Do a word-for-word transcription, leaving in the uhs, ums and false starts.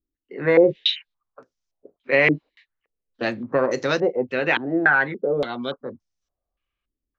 ماشي، ماشي. ده أنت أنت بادئ أنت بادئ علينا عنيف أوي عامةً.